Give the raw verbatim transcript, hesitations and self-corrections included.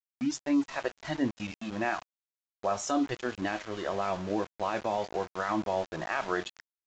These things have a tendency to even out. While some pitchers naturally allow more fly balls or ground balls than average,